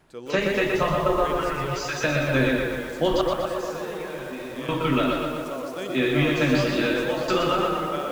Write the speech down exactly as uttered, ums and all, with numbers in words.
Tek tek tahtalarla seslendi. O tahtaları yokturlar. Üye temsilcileri. O sırada